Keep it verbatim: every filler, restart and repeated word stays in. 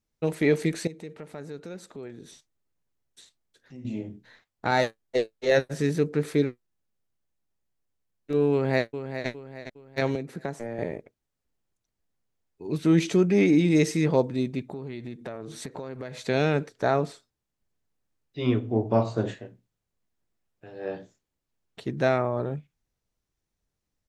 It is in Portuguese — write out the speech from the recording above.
Não fi- Eu fico sem tempo pra fazer outras coisas. Entendi. Aí, às vezes eu prefiro re- re- re- realmente ficar é, o o estudo e e esse hobby de, de corrida e tal. Você corre bastante e tal, Sim, eu corro bastante, cara. É, que da hora.